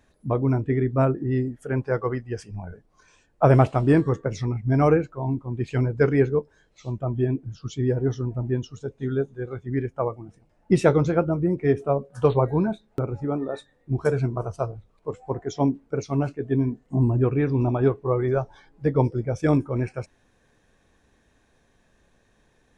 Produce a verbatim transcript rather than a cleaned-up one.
vacuna antigripal y frente a COVID diecinueve. Además también, pues personas menores con condiciones de riesgo son también subsidiarios, son también susceptibles de recibir esta vacunación. Y se aconseja también que estas dos vacunas las reciban las mujeres embarazadas, pues porque son personas que tienen un mayor riesgo, una mayor probabilidad de complicación con estas